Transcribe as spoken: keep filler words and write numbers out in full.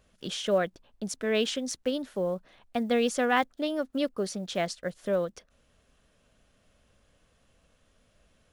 is short, inspiration is painful, and there is a rattling of mucus in chest or throat.